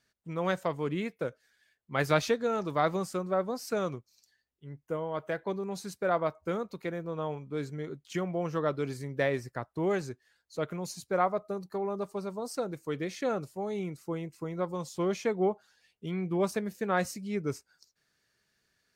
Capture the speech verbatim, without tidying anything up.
não é favorita, mas vai chegando, vai avançando, vai avançando. Então, até quando não se esperava tanto, querendo ou não, dois mil, tinham bons jogadores em dez e quatorze, só que não se esperava tanto que a Holanda fosse avançando, e foi deixando, foi indo, foi indo, foi indo, avançou e chegou em duas semifinais seguidas.